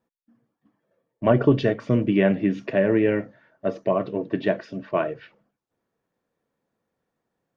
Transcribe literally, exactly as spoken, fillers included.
Michael Jackson began his career as part of the Jackson Five.